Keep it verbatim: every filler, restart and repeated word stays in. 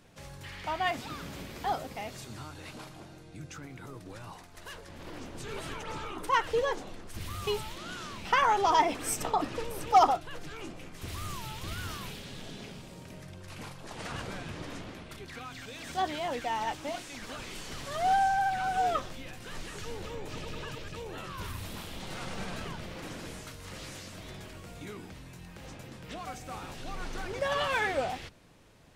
Oh, nice. Oh, okay. Tsunade, you trained her well. Fuck, he left. He's paralyzed on the spot. Bloody hell, we got that bit. Ah! You. Water style. Water dragon. No!